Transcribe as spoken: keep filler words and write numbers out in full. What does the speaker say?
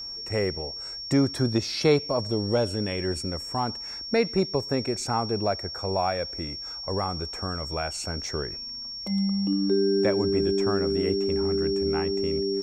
table due to the shape of the resonators in the front made people think it sounded like a calliope around the turn of last century. That would be the turn of the eighteen hundred to nineteen